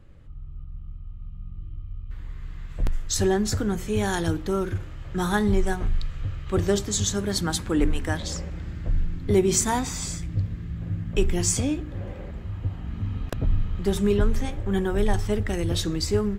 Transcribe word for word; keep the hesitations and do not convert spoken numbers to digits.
Solans conocía al autor Magan Ledan por dos de sus obras más polémicas, Le visage écrasé, dos mil once, una novela acerca de la sumisión